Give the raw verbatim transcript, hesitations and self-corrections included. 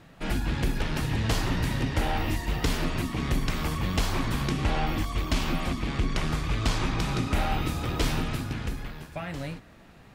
Finally,